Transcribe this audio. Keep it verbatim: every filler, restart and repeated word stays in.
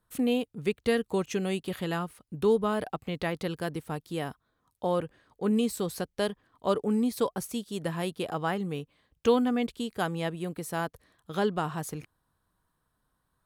نے Victor Korchnoi کے خلاف دو بار اپنے ٹائٹل کا دفاع کیا اور انیس سو ستر اور انیس سو اسی کی دہائی کے اوائل میں ٹورنامنٹ کی کامیابیوں کے ساتھ غلبہ حاصل